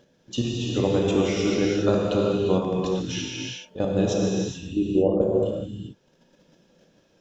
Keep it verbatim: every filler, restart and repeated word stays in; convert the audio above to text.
Tiff Turmature Joseph Anton Bois Touche Ernest Philippe Bois Annie